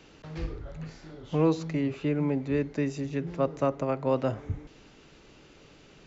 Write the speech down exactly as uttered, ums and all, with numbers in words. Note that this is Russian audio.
русские фильмы две тысячи двадцатого года